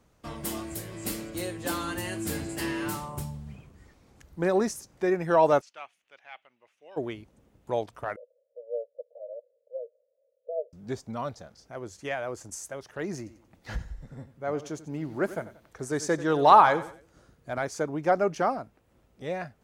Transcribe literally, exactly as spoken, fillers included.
Give John answers now. I mean, at least they didn't hear all that stuff that happened before we rolled credits. Just nonsense. That was, yeah, that was that was crazy. That was just me riffing because they said you're live, and I said we got no John. Yeah.